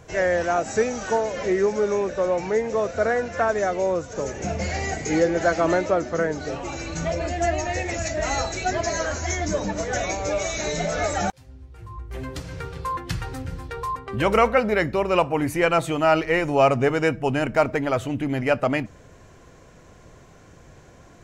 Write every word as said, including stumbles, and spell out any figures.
Que las cinco y un minuto, domingo treinta de agosto, y el destacamento al frente. Yo creo que el director de la Policía Nacional, Edward, debe de poner carta en el asunto inmediatamente.